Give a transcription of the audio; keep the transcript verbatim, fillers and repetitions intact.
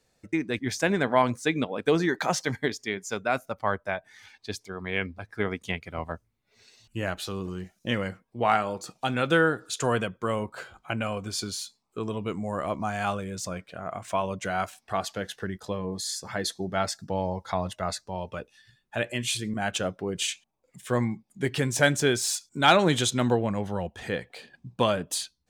dude, like you're sending the wrong signal. Like those are your customers, dude. So that's the part that just threw me in. I clearly can't get over. Yeah, absolutely. Anyway, wild. Another story that broke, I know this is a little bit more up my alley, is like uh, I follow draft prospects pretty close, high school basketball, college basketball, but had an interesting matchup, which from the consensus, not only just number one overall pick, but